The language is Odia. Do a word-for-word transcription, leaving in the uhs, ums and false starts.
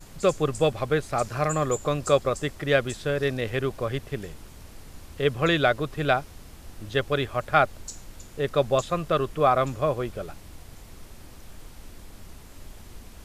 ପୂର୍ବ ଭାବେ ସାଧାରଣ ଲୋକଙ୍କ ପ୍ରତିକ୍ରିୟା ବିଷୟରେ ନେହେରୁ କହିଥିଲେ, ଏଭଳି ଲାଗୁଥିଲା ଯେପରି ହଠାତ୍ ଏକ ବସନ୍ତ ଋତୁ ଆରମ୍ଭ ହୋଇଗଲା।